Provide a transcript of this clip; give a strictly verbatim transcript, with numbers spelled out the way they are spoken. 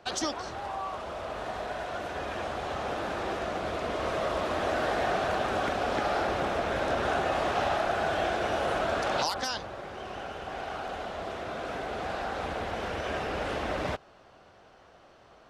Selçuk. Hakan.